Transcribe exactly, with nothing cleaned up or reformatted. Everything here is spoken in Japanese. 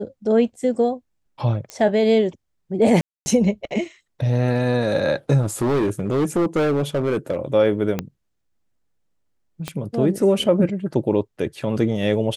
ドイツ語はい。喋れるみたいな感じで。えー、でもすごいですね。ドイツ語と英語喋れたらだいぶでも。私もドイツ語そうですね。喋れるところって基本的に英語も